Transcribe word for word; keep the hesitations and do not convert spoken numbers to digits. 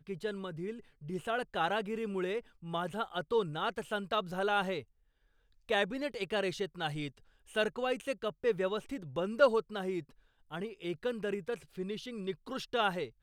किचनमधील ढिसाळ कारागिरीमुळे माझा अतोनात संताप झाला आहे. कॅबिनेट एका रेषेत नाहीत, सरकवायचे कप्पे व्यवस्थित बंद होत नाहीत आणि एकंदरीतच फिनिशिंग निकृष्ट आहे.